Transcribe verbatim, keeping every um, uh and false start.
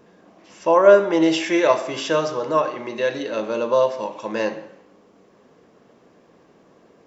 Foreign Ministry officials were not immediately available for comment